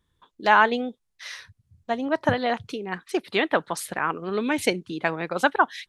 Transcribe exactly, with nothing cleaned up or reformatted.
La, lin- la linguetta delle lattine. Sì, effettivamente è un po' strano, non l'ho mai sentita come cosa, però